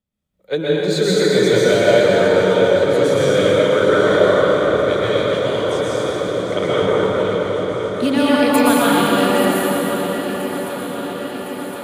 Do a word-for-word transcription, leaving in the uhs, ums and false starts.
And just sort of things like that, I don't know. You know, it's fun.